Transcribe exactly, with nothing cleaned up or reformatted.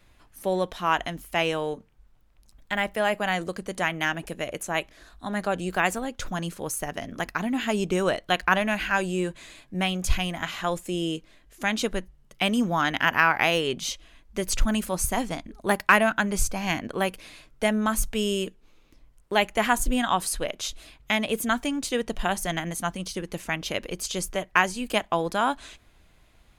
fall apart and fail. And I feel like when I look at the dynamic of it, it's like, oh my God, you guys are like twenty-four seven. Like, I don't know how you do it. Like, I don't know how you maintain a healthy friendship with anyone at our age that's twenty-four seven. Like, I don't understand. Like, there must be, like, there has to be an off switch. And it's nothing to do with the person and it's nothing to do with the friendship. It's just that as you get older,